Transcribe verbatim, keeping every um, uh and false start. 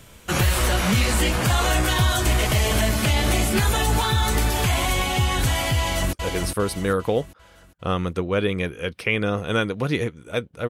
His first miracle um, at the wedding at, at Cana, and then what do you? I, I